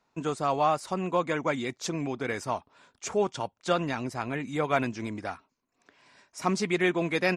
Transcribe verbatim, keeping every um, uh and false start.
조사와 선거 결과 예측 모델에서 초접전 양상을 이어가는 중입니다. 삼십일 일 공개된